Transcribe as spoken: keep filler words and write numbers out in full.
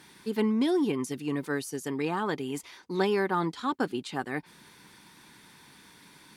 even millions of universes and realities layered on top of each other,